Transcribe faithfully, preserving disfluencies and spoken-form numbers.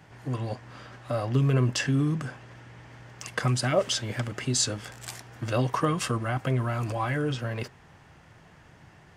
little uh, aluminum tube that comes out, so you have a piece of Velcro for wrapping around wires or anything.